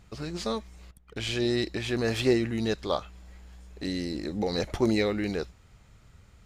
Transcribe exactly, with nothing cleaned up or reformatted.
Par exemple, j'ai j'ai mes vieilles lunettes là. Et bon, mes premières lunettes.